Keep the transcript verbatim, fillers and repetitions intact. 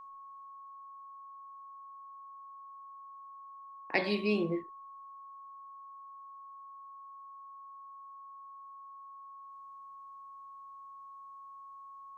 Adivinha?